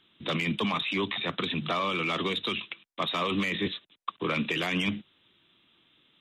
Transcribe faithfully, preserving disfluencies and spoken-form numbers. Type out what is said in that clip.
comportamiento masivo que se ha presentado a lo largo de estos pasados meses durante el año,